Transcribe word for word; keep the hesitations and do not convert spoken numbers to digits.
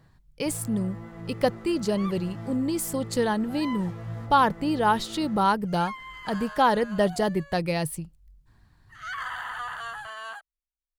ਇਸ ਨੂੰ ਇਕੱਤੀ ਜਨਵਰੀ ਉੱਨੀ ਸੌ ਚੁਰਾਨਵੇਂ ਨੂੰ ਭਾਰਤੀ ਰਾਸ਼ਟਰੀ ਬਾਗ਼ ਦਾ ਅਧਿਕਾਰਤ ਦਰਜਾ ਦਿੱਤਾ ਗਿਆ ਸੀ।